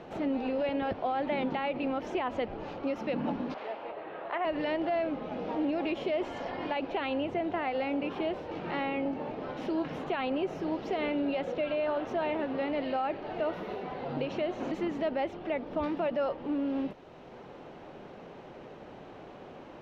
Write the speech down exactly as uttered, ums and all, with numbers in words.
in blue and all the entire team of Siyasat newspaper. I have learned the new dishes like Chinese and Thailand dishes and soups, Chinese soups, and yesterday also I have learned a lot of dishes. This is the best platform for the um,